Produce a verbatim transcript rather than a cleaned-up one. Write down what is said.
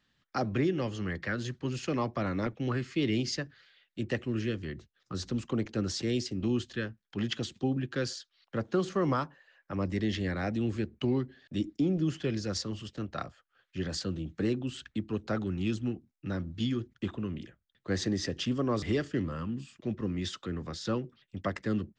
abrir novos mercados e posicionar o Paraná como referência em tecnologia verde. Nós estamos conectando a ciência, a indústria, políticas públicas para transformar a madeira engenheirada em um vetor de industrialização sustentável, geração de empregos e protagonismo na bioeconomia. Com essa iniciativa, nós reafirmamos o compromisso com a inovação, impactando